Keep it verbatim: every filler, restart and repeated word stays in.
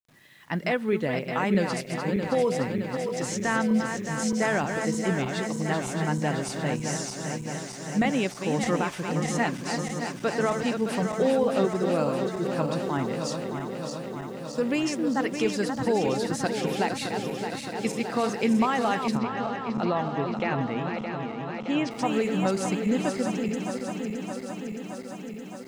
And every day I noticed people pausing to stand and stare up at this image of Nelson Mandela's face. Many, of course, are of African descent, but there are people from all over the world who come to find it. The reason that it gives us pause for such reflection is because in my lifetime, along with Gandhi, he is probably the most significant